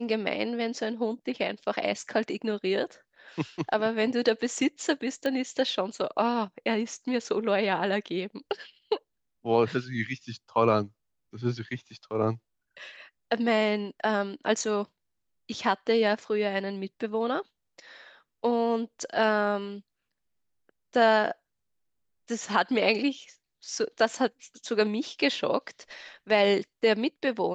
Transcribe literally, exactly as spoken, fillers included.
gemein, wenn so ein Hund dich einfach eiskalt ignoriert. Aber wenn du der Besitzer bist, dann ist das schon so, ah, er ist mir so loyal ergeben. Boah, das hört sich richtig toll an. Das hört sich richtig toll an. Mein, ähm, also ich hatte ja früher einen Mitbewohner und ähm, da, das hat mir eigentlich, so, das hat sogar mich geschockt, weil der Mitbewohner